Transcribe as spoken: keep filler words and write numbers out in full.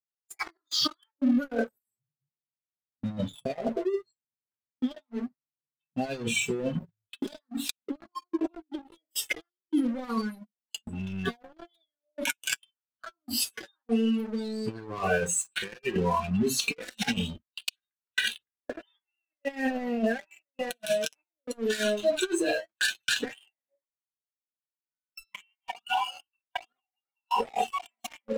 Harvest. Uh, harvest? Yeah. Are you sure? Yes. One. Mm. I'm scared. You are a scary one. You scared me. Yeah. What is it?